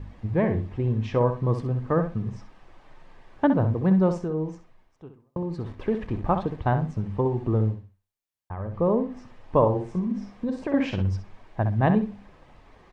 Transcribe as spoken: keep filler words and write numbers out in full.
very clean short muslin curtains, and on the windowsills stood rows of thrifty potted plants in full bloom, marigolds, balsams, nasturtiums, and many